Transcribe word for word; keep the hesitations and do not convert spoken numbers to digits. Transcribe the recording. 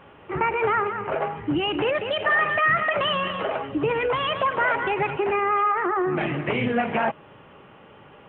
ये दिल की बात आपने दिल में दबा के रखना, मेहंदी लगा